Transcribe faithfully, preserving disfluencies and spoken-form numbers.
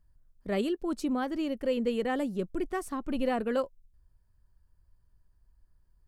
ரயில் பூச்சி மாதிரி இருக்கற இந்த இறால எப்படித்தான் சாப்பிடுகிறார்களோ